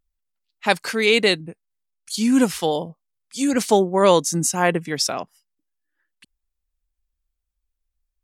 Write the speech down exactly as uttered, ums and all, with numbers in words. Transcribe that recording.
have created beautiful, beautiful worlds inside of yourself.